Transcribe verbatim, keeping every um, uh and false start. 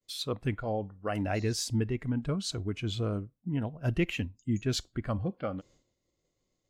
something called rhinitis medicamentosa, which is a, you know, addiction. You just become hooked on it.